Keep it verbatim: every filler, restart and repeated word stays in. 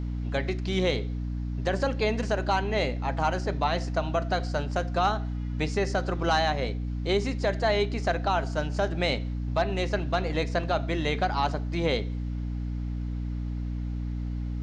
गठित की है। दरअसल केंद्र सरकार ने अठारह से बाईस सितंबर तक संसद का विशेष सत्र बुलाया है। ऐसी चर्चा है कि सरकार संसद में वन नेशन वन इलेक्शन का बिल लेकर आ सकती है।